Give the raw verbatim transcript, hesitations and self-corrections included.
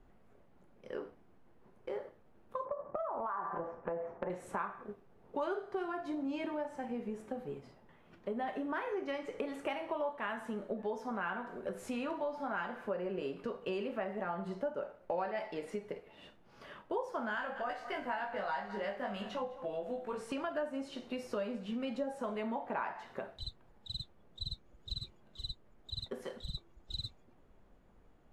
eu, eu faltam palavras para expressar o quanto eu admiro essa revista Veja. E mais adiante, eles querem colocar assim, o Bolsonaro, se o Bolsonaro for eleito, ele vai virar um ditador. Olha esse trecho. Bolsonaro pode tentar apelar diretamente ao povo por cima das instituições de mediação democrática.